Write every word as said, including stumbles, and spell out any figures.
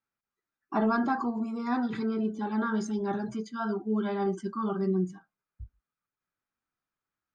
Arbantako ubidean ingeniaritza lana bezain garrantzitsua dugu ura erabiltzeko ordenantza.